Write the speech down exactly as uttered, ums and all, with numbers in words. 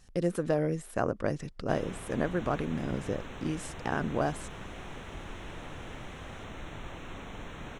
It is a very celebrated place, and everybody knows it, east and west.